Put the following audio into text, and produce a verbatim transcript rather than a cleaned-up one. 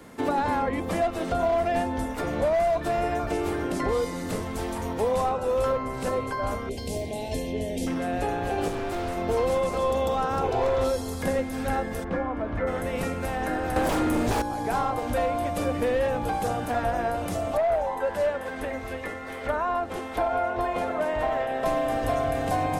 How you feel this morning? Oh, man, wouldn't, oh, I wouldn't say nothing for my journey now. Oh, no, I wouldn't take nothing for my journey now. I gotta make it to heaven somehow. Oh, the devil tempts me, tries to turn me around.